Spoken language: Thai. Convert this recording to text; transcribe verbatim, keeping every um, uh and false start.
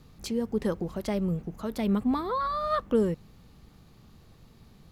เชื่อกูเถอะกูเข้าใจมึงกูเข้าใจมากๆเลย